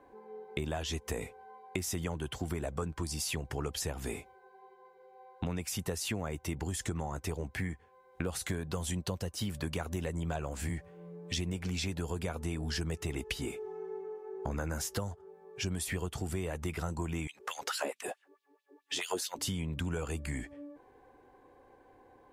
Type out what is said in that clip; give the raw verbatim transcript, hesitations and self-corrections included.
Et là j'étais, essayant de trouver la bonne position pour l'observer. Mon excitation a été brusquement interrompue lorsque, dans une tentative de garder l'animal en vue, j'ai négligé de regarder où je mettais les pieds. En un instant, je me suis retrouvé à dégringoler une pente raide. J'ai ressenti une douleur aiguë.